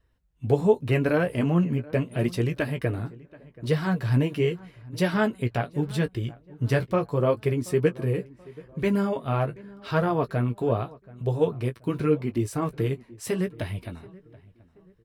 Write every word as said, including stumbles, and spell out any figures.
ᱵᱚᱦᱚᱜ ᱜᱮᱸᱫᱽᱨᱟ ᱮᱢᱚᱱ ᱢᱤᱫᱴᱟᱝ ᱟᱹᱨᱤᱪᱟᱹᱞᱤ ᱛᱟᱦᱮᱸ ᱠᱟᱱᱟ ᱡᱟᱦᱟᱸ ᱜᱷᱟᱱᱮ ᱜᱮ ᱡᱟᱦᱟᱱ ᱮᱴᱟᱜ ᱩᱯᱚᱡᱟᱹᱛᱤ ᱡᱟᱨᱯᱟ ᱠᱚᱨᱟᱣ ᱠᱤᱨᱤᱧ ᱥᱮᱵᱮᱫ ᱨᱮ ᱵᱮᱱᱟᱣ ᱟᱨ ᱦᱟᱨᱟᱣ ᱟᱠᱟᱱ ᱠᱚᱣᱟᱜ ᱵᱚᱦᱚᱜ ᱜᱮᱫ ᱠᱩᱴᱨᱟᱹ ᱜᱤᱰᱤ ᱥᱟᱣᱛᱮ ᱥᱮᱞᱮᱫ ᱛᱟᱦᱮᱸ ᱠᱟᱱᱟ ᱾